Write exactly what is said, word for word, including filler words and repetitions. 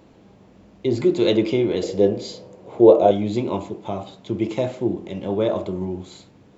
it's good to educate residents who are using on footpaths to be careful and aware of the rules